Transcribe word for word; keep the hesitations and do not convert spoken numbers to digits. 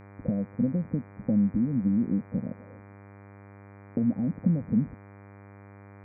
Unterstützt von B M W Österreich. Um eins Komma fünf